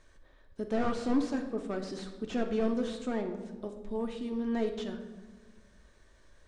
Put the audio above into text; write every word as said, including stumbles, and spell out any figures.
that there are some sacrifices which are beyond the strength of poor human nature.